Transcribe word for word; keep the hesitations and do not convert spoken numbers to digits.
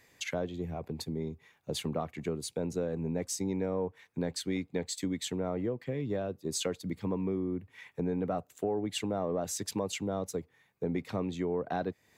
Tragedy happened to me. That's from Doctor Joe Dispenza. And the next thing you know, the next week, next two weeks from now, you okay? Yeah, it starts to become a mood. And then about four weeks from now, about six months from now, it's like, then becomes your attitude.